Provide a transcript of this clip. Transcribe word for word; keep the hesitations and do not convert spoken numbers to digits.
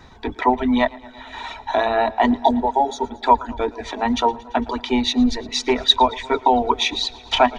been proven yet. Uh, and, and we've also been talking about the financial implications and the state of Scottish football, which is trying to